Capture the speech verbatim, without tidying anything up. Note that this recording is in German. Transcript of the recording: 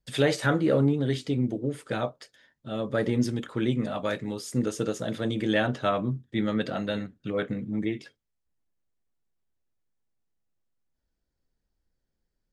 Vielleicht haben die auch nie einen richtigen Beruf gehabt, äh, bei dem sie mit Kollegen arbeiten mussten, dass sie das einfach nie gelernt haben, wie man mit anderen Leuten umgeht.